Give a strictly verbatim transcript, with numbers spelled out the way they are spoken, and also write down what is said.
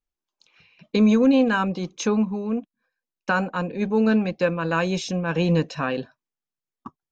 Im Juni nahm die "Chung Hoon" dann an Übungen mit der malayischen Marine teil.